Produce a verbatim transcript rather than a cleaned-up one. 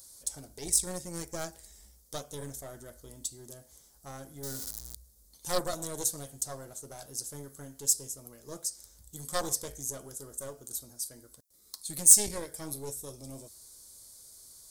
a ton of bass or anything like that, but they're going to fire directly into you there. Uh, your power button there, this one I can tell right off the bat is a fingerprint just based on the way it looks. You can probably spec these out with or without, but this one has fingerprint. So you can see here it comes with the Lenovo